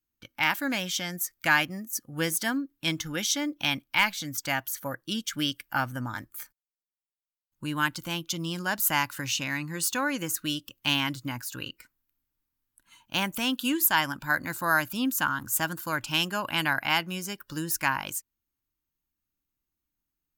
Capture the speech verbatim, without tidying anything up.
affirmations, guidance, wisdom, intuition, and action steps for each week of the month. We want to thank Janine Lebsack for sharing her story this week and next week. And thank you, Silent Partner, for our theme song, Seventh Floor Tango, and our ad music, Blue Skies.